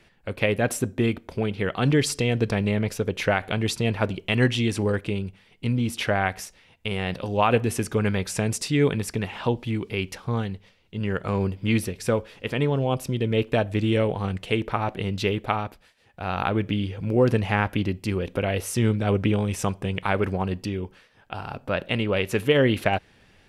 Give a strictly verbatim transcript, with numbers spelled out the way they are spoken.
Okay, that's the big point here. Understand the dynamics of a track, understand how the energy is working in these tracks, and a lot of this is going to make sense to you, and it's going to help you a ton in your own music. So if anyone wants me to make that video on K-pop and J-pop, uh, I would be more than happy to do it, but I assume that would be only something I would want to do. Uh, but anyway, it's a very fast